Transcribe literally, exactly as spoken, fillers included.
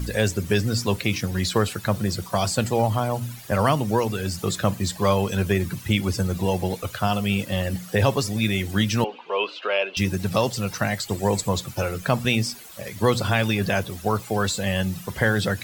as the business location resource for companies across Central Ohio and around the world as those companies grow, innovate, and compete within the global economy. And they help us lead a regional growth strategy that develops and attracts the world's most competitive companies, it grows a highly adaptive workforce, and prepares our